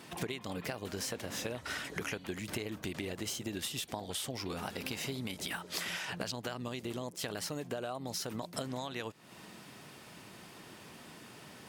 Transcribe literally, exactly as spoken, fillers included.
Dans le cadre de cette affaire, le club de l'U T L P B a décidé de suspendre son joueur avec effet immédiat. La gendarmerie des Landes tire la sonnette d'alarme en seulement un an. Les